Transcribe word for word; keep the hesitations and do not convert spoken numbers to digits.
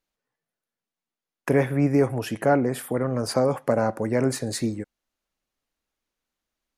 Tres vídeos musicales fueron lanzados para apoyar el sencillo.